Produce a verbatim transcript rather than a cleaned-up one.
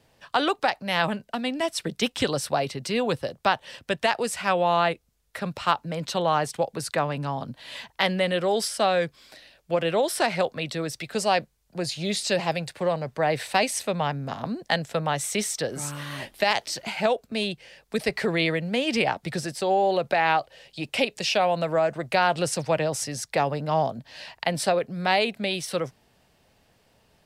I look back now and, I mean, that's a ridiculous way to deal with it. But but that was how I compartmentalised what was going on. And then it also, what it also helped me do is because I was used to having to put on a brave face for my mum and for my sisters, right. that helped me with a career in media because it's all about you keep the show on the road regardless of what else is going on. And so it made me sort of